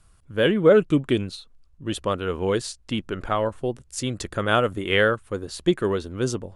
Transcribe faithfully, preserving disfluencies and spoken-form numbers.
"Very well, Tompkins," responded a voice, deep and powerful, that seemed to come out of the air, for the speaker was invisible.